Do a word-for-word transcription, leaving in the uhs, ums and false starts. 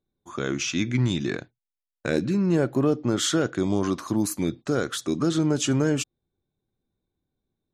Ухающие гнили. Один неаккуратный шаг и может хрустнуть так, что даже начинающий